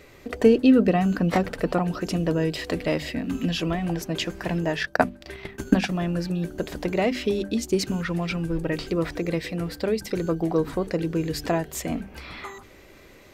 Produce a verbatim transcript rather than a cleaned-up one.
И выбираем контакт, которому мы хотим добавить фотографию. Нажимаем на значок карандашика. Нажимаем «Изменить под фотографией», и здесь мы уже можем выбрать либо фотографии на устройстве, либо Google Фото, либо иллюстрации.